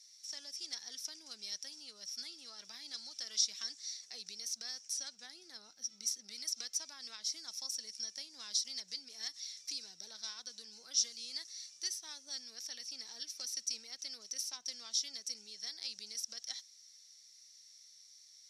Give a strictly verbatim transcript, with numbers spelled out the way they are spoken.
ثلاثين ألفا ومئتين واثنين وأربعين مترشحا، أي بنسبة سبعين بنسبة سبعة وعشرين فاصلة اثنين وعشرين بالمئة، فيما بلغ عدد المؤجلين تسعة وثلاثين ألف وستمائة وتسعة وعشرين تلميذا، أي بنسبة